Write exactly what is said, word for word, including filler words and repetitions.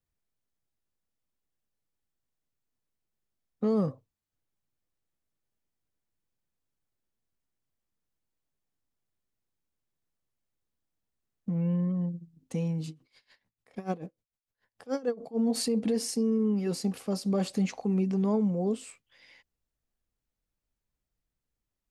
Ah, hum, entendi. Cara, cara, eu como sempre assim, eu sempre faço bastante comida no almoço.